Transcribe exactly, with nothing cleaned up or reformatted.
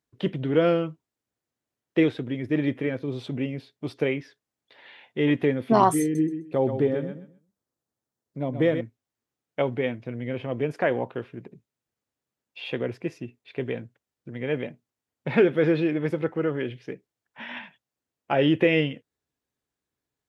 Kip Durant, tem os sobrinhos dele, ele treina todos os sobrinhos, os três. Ele treina o filho Nossa. dele, que é o Ben. Não, Ben. É o Ben, se eu não me engano, chama Ben Skywalker, o filho dele. Agora eu esqueci, acho que é Ben. Se não me engano é Ben. depois, eu, depois eu procuro, eu vejo pra você. Aí tem